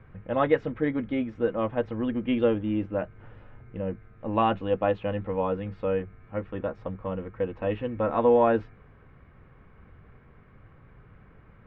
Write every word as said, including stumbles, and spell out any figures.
And I get some pretty good gigs that I've had some really good gigs over the years that, you know, are largely are based around improvising. So hopefully that's some kind of accreditation. But otherwise,